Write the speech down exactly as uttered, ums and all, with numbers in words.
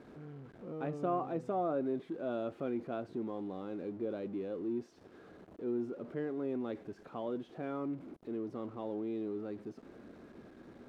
Uh, I saw I saw an int- uh, funny costume online, a good idea at least. It was apparently in like this college town, and it was on Halloween. It was like this